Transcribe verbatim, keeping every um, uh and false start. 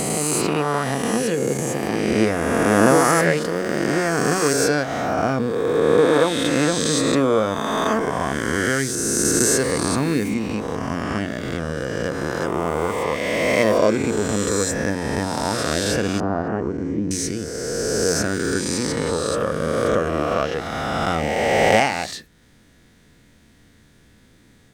to be more haphazard. Yeah, no, alright. No, it's, uh, don't, don't just do a very specific, only a few people, uh, other people come to us, and then, I just had a meeting with the V C, Senator Urgency's people started, started the project. Um, that